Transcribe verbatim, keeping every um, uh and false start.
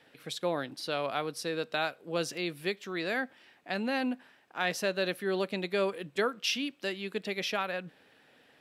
for scoring. So I would say that that was a victory there. And then I said that if you're looking to go dirt cheap, that you could take a shot at